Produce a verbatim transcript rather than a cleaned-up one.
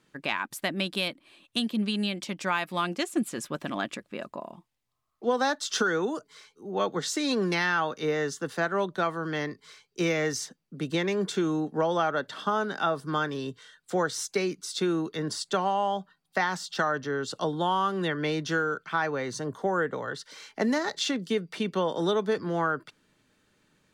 gaps that make it inconvenient to drive long distances with an electric vehicle. Well, that's true. What we're seeing now is the federal government is beginning to roll out a ton of money for states to install fast chargers along their major highways and corridors. And that should give people a little bit more